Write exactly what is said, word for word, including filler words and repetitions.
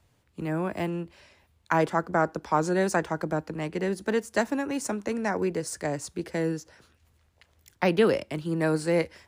you know, and I talk about the positives, I talk about the negatives, but it's definitely something that we discuss because I do it and he knows it.